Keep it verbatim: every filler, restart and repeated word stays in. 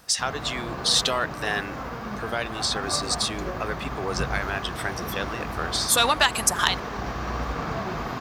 How did you start then providing these services to other people? Was it, I imagine, friends and family at first? So I went back into hiding.